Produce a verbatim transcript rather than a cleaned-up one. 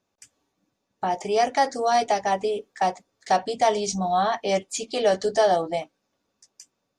Patriarkatua eta kapitalismoa hertsiki lotuta daude.